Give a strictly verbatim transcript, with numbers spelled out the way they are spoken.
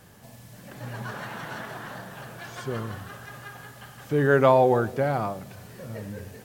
So, figure it all worked out. Um,